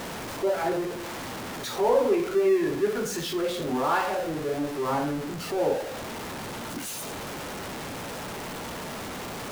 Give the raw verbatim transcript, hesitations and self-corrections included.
But I've totally created a different situation where I have the advantage, where I'm in control.